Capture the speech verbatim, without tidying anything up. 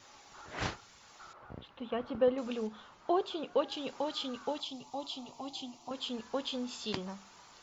что я тебя люблю очень очень очень очень очень очень очень очень сильно